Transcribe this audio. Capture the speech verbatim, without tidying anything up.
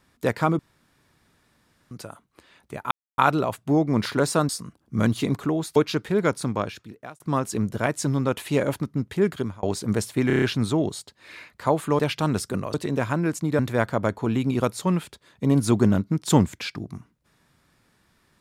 Der kam unter. Der Adel auf Burgen und Schlössern, Mönche im Kloster, deutsche Pilger zum Beispiel, erstmals im dreizehnhundertvier eröffneten Pilgrimhaus im westfälischen Soest, Kaufleute der Standesgenossen, in der Handelsniederhandwerker bei Kollegen ihrer Zunft, in den sogenannten Zunftstuben.